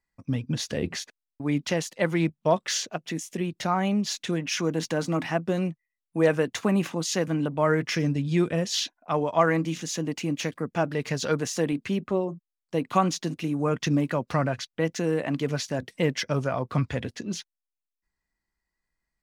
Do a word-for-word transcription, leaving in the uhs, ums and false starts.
make mistakes. We test every box up to three times to ensure this does not happen. We have a twenty-four seven laboratory in the U S. Our R and D facility in Czech Republic has over thirty people. They constantly work to make our products better and give us that edge over our competitors.